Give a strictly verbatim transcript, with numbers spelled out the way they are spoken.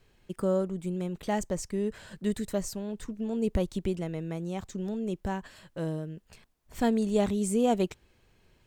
école ou d'une même classe parce que de toute façon, tout le monde n'est pas équipé de la même manière, tout le monde n'est pas euh, familiarisé avec